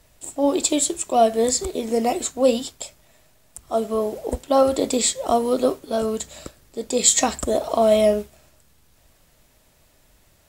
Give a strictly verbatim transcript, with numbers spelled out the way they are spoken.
forty-two subscribers in the next week, I will upload a diss. I will upload the diss track that I am